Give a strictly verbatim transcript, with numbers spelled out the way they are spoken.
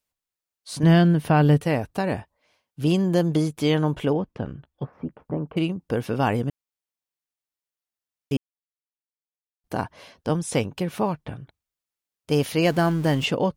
Snön faller tätare, vinden biter genom plåten och sikten krymper för varje minut. De sänker farten. Det är fredagen den tjugoåttonde